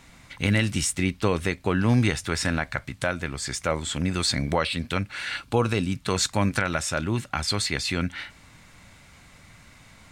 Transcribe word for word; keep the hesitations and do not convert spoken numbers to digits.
en el Distrito de Columbia, esto es en la capital de los Estados Unidos, en Washington, por delitos contra la salud, asociación